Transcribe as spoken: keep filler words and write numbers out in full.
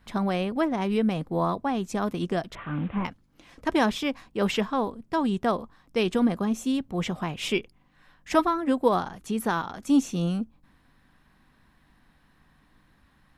成为未来与美国外交的一个常态。他表示，有时候斗一斗对中美关系不是坏事。双方如果及早进行